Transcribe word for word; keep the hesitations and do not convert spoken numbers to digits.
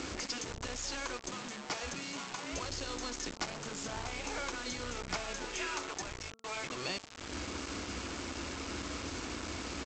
Just that shirt up on me, baby. What's your Instagram? Cause I ain't heard on you, little baby. The way you work, man.